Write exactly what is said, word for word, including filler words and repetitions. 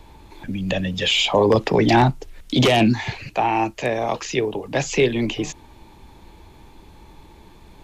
minden egyes hallgatóját. Igen, tehát akcióról beszélünk, hisz